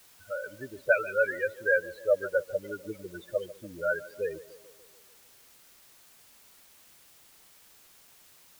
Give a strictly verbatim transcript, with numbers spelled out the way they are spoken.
I received a Saturday letter yesterday. I discovered that Tamir Goodman is coming to the United States.